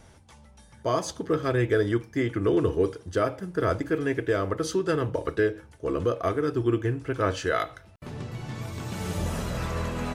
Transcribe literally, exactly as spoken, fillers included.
පාස්කු ප්‍රහාරය ගැන යුක්තිය ඉටු නොවුනහොත් ජාත්‍යන්තර අධිකරණයකට යාමට සූදානම් බවට කොළඹ අගරදුගුරුගෙන් ප්‍රකාශයක්.